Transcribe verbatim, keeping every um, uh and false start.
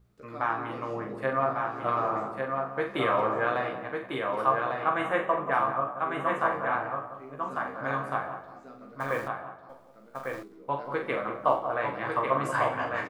บางเมนูอย่างเช่นว่าเออเช่นว่าก๋วยเตี๋ยวหรืออะไรอย่างเงี้ยก๋วยเตี๋ยวหรืออะไรถ้าไม่ใช่ต้มยำถ้าไม่ใช่ใส่ยำก็ไม่ต้องใส่ไม่ต้องใส่ไม่เป็นใส่ถ้าเป็นพวกก๋วยเตี๋ยวน้ำตกอะไรอย่างเงี้ยเขาก็ไม่ใส่อะไร